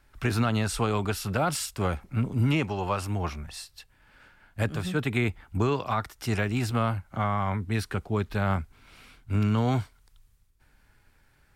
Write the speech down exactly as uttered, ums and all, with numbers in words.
признания своего государства ну, не было возможности. Это угу. все-таки был акт терроризма а, без какой-то, ну,